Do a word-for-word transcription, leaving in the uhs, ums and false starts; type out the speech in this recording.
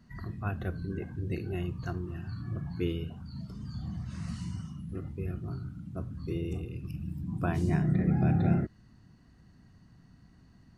apa ada bintik-bintiknya hitam ya, lebih lebih apa lebih banyak daripada